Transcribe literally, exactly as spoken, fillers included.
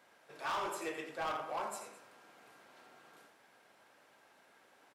The balancing of it, the balance wanted.